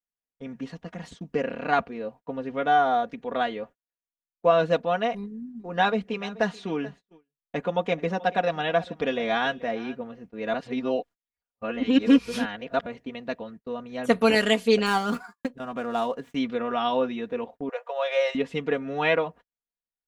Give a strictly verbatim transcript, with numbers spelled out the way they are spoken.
Empieza a atacar súper rápido, como si fuera tipo rayo. Cuando se pone Mm. una vestimenta azul, es como que empieza a atacar de manera súper elegante ahí, como si tuviera sido elegido una neta vestimenta con toda mi alma. Se pone refinado. No, no, pero la, sí, pero la odio, te lo juro. Es como que yo siempre muero